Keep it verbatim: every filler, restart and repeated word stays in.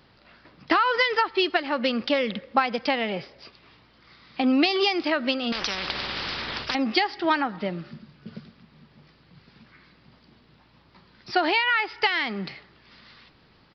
Thousands of people have been killed by the terrorists, and millions have been injured. I'm just one of them. So here I stand,